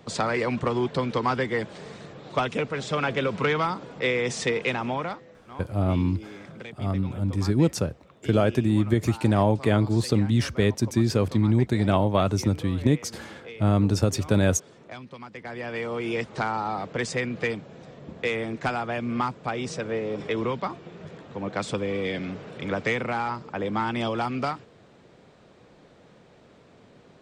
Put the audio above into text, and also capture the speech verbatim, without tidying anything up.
Sabéis, es un producto, un tomate que cualquier persona que lo prueba eh, se enamora. Ähm, an, an diese Uhrzeit. Für Leute, die wirklich genau gern gewusst haben, wie spät es ist, auf die Minute genau, war das natürlich nichts. Ähm, das hat sich dann erst en cada vez más países de Europa, como el caso de Inglaterra, Alemania, Holanda.